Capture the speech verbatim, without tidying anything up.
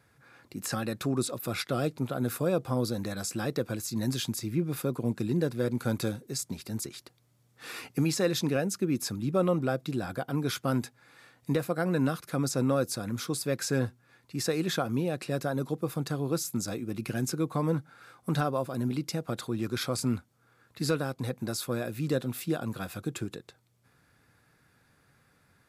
Die Zahl der Todesopfer steigt und eine Feuerpause, in der das Leid der palästinensischen Zivilbevölkerung gelindert werden könnte, ist nicht in Sicht. Im israelischen Grenzgebiet zum Libanon bleibt die Lage angespannt. In der vergangenen Nacht kam es erneut zu einem Schusswechsel. Die israelische Armee erklärte, eine Gruppe von Terroristen sei über die Grenze gekommen und habe auf eine Militärpatrouille geschossen. Die Soldaten hätten das Feuer erwidert und vier Angreifer getötet.